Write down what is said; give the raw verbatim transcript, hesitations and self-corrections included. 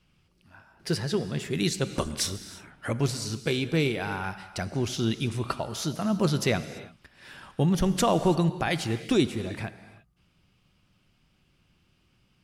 这才是我们学历史的本质，而不是只是背一背啊，讲故事应付考试，当然不是这样。我们从赵括跟白起的对决来看，